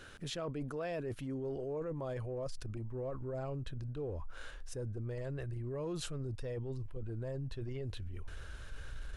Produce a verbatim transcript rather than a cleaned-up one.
"I shall be glad if you will order my horse to be brought round to the door," said the man, and he rose from the table to put an end to the interview.